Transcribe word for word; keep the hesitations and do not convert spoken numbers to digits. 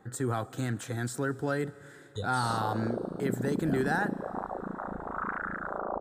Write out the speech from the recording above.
to how Cam Chancellor played. Yes. Um, if they can do that,